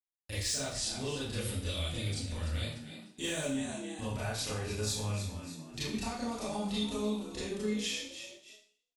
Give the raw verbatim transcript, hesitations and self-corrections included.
Except a little bit different though, I think it's important, right? Yeah, yeah, yeah. A little backstory to this one. Did we talk about the Home Depot data breach?